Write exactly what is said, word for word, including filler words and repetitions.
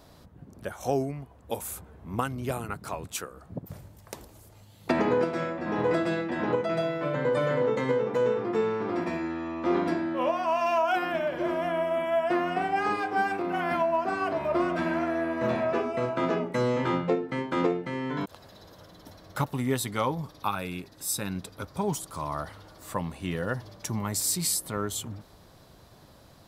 the home of Manana culture. A couple of years ago, I sent a postcard from here to my sister's